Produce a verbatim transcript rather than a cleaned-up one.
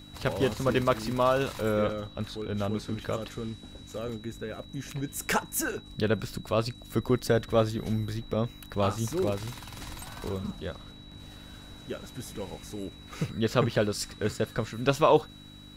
Ich habe oh, jetzt mal den Maximal äh, ja, an Nanos gehabt. Schon sagen, du gehst da ja ab wie Schmitz Katze. Ja, da bist du quasi für kurze Zeit quasi unbesiegbar. Quasi, so. quasi. Und ja. Ja, das bist du doch auch so. Jetzt habe ich halt das äh, Self-Kampf. Das war auch